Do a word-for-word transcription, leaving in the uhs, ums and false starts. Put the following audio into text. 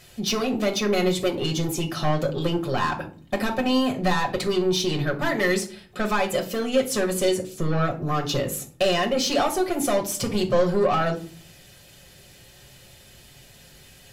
joint venture management agency called LinkLab, a company that between she and her partners provides affiliate services for launches. And she also consults to people who are